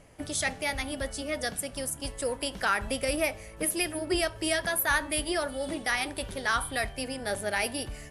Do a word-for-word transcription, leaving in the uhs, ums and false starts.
की शक्तियां नहीं बची है जब से कि उसकी चोटी काट दी गई है। इसलिए रूबी अब पिया का साथ देगी और वो भी डायन के खिलाफ लड़ती हुई नजर आएगी।